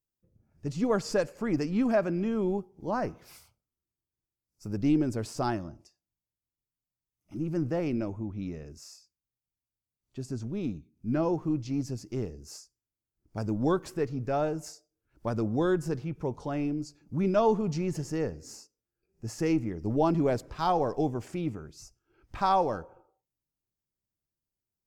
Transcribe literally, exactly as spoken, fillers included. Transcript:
that you are set free, that you have a new life. So the demons are silent. And even they know who he is. Just as we know who Jesus is. By the works that he does, by the words that he proclaims, we know who Jesus is. The Savior, the one who has power over fevers, power